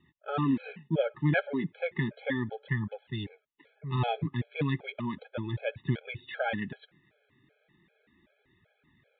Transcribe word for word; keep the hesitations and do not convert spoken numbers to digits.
Um, look, whenever we pick a terrible, terrible theme, um, I feel like we owe it to the listeners to at least try to describe